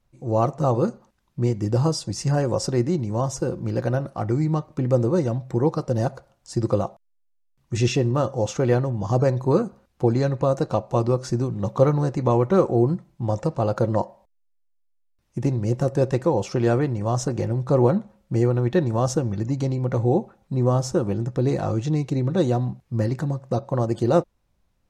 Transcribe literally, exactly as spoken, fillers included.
වාර්තාව මේ දෙදහස් විසිහය වසරේදී නිවාස මිල ගණන් අඩුවීමක් පිළිබඳව යම් පුරෝකථනයක් සිදු කළා. විශේෂයෙන්ම ඕස්ට්‍රේලියානු මහ බැංකුව පොලි අනුපාත කප්පාදුවක් සිදු නොකරනු ඇති බවට ඔවුන් මත පළ කරනවා. ඉතින් මේ තත්ත්වයට එක්ක ඕස්ට්‍රේලියාවේ නිවාස ගැනුම්කරුවන් මේ වන විට නිවාස මිලදී ගැනීමට හෝ නිවාස වෙළඳපොලේ ආයෝජනය කිරීමට යම් මැලිකමක් දක්වනවාද කියලා